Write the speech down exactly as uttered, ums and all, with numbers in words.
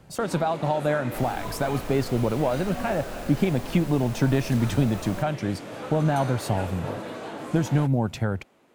Sorts of alcohol there and flags. That was basically what it was. It was kind of became a cute little tradition between the two countries. Well, now they're solving it. There's no more territory.